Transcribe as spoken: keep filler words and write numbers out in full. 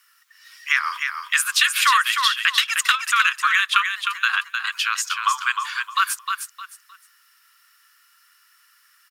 Yeah, yeah. Is the chip shortage? I think it's coming to an end. We're gonna jump, jump that in just a moment. Let's, let's, let's, let's.